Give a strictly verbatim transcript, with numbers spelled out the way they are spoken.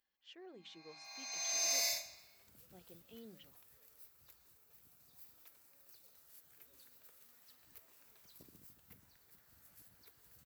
Surely she will speak as she will, like an angel.